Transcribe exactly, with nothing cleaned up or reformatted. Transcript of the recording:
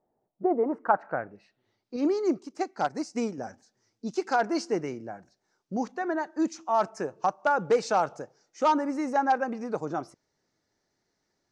Dedeniz kaç kardeş? Eminim ki tek kardeş değillerdir. İki kardeş de değillerdir. Muhtemelen üç artı, hatta beş artı. Şu anda bizi izleyenlerden biri de hocam